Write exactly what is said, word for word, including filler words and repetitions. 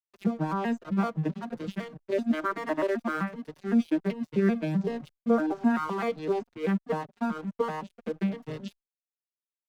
To rise above the competition, there's never been a better time to turn shipping to your advantage. Learn more at U S P S dot com slash advantage.